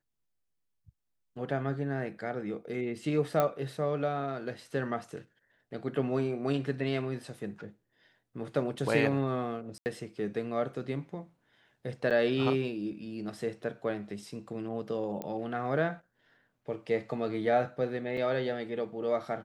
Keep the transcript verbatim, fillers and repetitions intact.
Otra máquina de cardio. Eh, sí, he usado, he usado la, la Stairmaster. La encuentro muy, muy entretenida, muy desafiante. Me gusta mucho así Bueno, como, no sé si es que tengo harto tiempo, estar ahí ajá. y, y, no sé, estar cuarenta y cinco minutos o una hora, porque es como que ya después de media hora ya me quiero puro bajar.